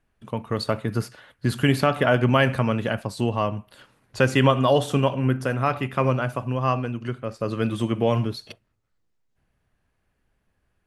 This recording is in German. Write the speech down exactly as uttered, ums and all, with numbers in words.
Kon Kurosaki. Das, dieses Königs-Haki allgemein kann man nicht einfach so haben. Das heißt, jemanden auszunocken mit seinem Haki kann man einfach nur haben, wenn du Glück hast, also wenn du so geboren bist.